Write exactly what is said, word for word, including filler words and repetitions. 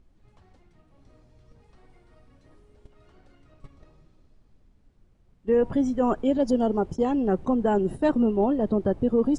Le président Irrajon Armapian condamne fermement l'attentat terroriste